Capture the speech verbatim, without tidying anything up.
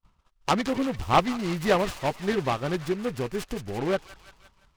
আমি কখনো ভাবিনি যে আমার স্বপ্নের বাগানের জন্য যথেষ্ট বড় এক